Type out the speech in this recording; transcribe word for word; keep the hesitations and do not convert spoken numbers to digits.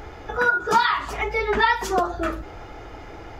I got glass and then a basketball hoop.